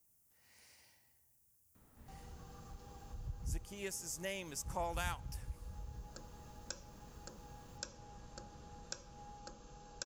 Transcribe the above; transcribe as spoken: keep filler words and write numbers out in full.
Zacchaeus' name is called out.